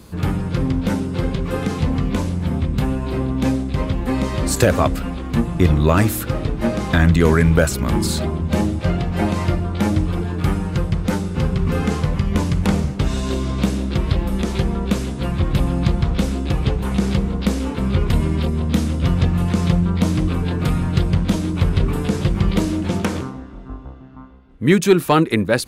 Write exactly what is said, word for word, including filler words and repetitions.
Step up in life and your investments. Mutual fund investment